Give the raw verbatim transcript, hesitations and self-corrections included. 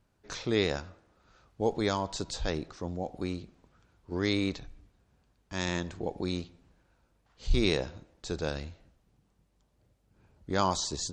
clear what we are to take from what we read and what we hear today. We ask this